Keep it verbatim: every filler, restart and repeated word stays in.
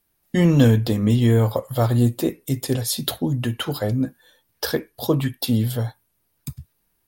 Une des meilleures variétés était la citrouille de Touraine, très productive.